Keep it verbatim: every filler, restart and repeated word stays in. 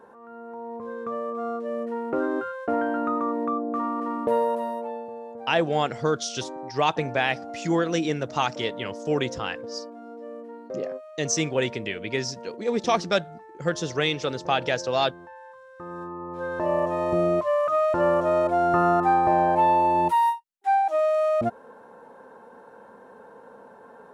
I want Hurts just dropping back purely in the pocket, you know, forty times. Yeah. And seeing what he can do, because we we talked about Hurts' range on this podcast a lot.